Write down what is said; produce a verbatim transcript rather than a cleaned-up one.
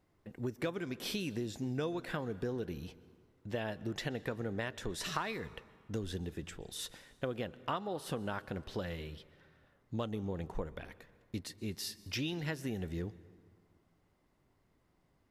With Governor McKee, there's no accountability that Lieutenant Governor Matos hired those individuals. Now, again, I'm also not going to play Monday morning quarterback. It's, it's Gene has the interview.